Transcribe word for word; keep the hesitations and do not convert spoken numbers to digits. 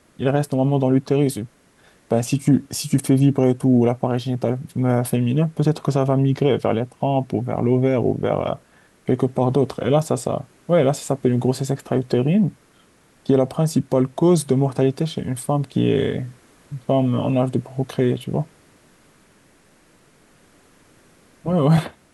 Il reste normalement dans l'utérus. Ben, si tu, si tu fais vibrer tout l'appareil génital euh, féminin, peut-être que ça va migrer vers les trompes ou vers l'ovaire ou vers euh, quelque part d'autre. Et là, ça, ça, ouais, là, ça s'appelle une grossesse extra-utérine, qui est la principale cause de mortalité chez une femme qui est une femme en âge de procréer, tu vois. Ouais, ouais.